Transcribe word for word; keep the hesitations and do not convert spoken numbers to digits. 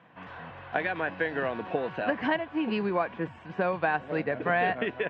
I got my finger on the pulse. The kind of T V we watch is so vastly different. Yeah.